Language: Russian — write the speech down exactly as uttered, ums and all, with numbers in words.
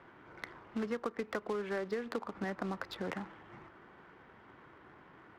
Где купить такую же одежду, как на этом актере?